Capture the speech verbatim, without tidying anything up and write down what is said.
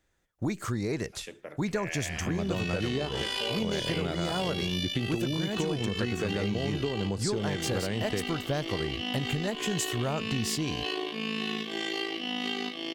We create it. We don't just dream of a better world. We make it a reality. With a graduate degree from A U, you'll access expert faculty and connections throughout D C